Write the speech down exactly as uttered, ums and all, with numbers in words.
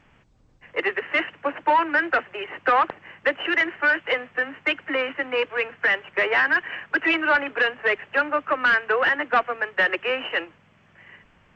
It is the fifth postponement of these talks that should in first instance take place in neighboring French Guyana between Ronnie Brunswick's Jungle Commando and a government delegation.